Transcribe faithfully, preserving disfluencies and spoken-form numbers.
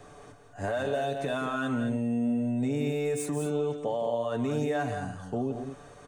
هلك عني سلطانيه خذ